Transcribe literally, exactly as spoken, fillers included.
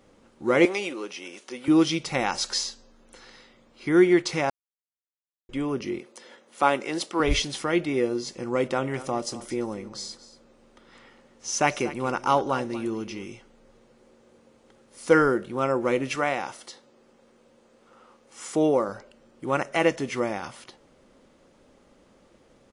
Writing a eulogy, the eulogy tasks. Here are your tasks for eulogy. Find inspirations for ideas and write down your thoughts and feelings. Second, you want to outline the eulogy. Third, you want to write a draft. Four, you want to edit the draft.